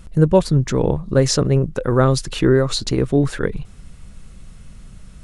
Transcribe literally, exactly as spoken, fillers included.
In the bottom drawer lay something that aroused the curiosity of all three.